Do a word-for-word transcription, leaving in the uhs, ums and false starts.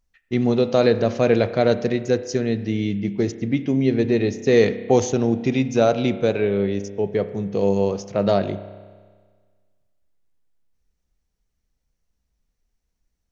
in modo tale da fare la caratterizzazione di, di questi bitumi e vedere se possono utilizzarli per gli scopi appunto stradali.